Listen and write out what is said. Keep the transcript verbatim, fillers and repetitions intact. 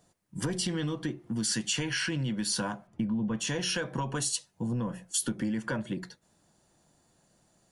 В эти минуты высочайшие небеса и глубочайшая пропасть вновь вступили в конфликт.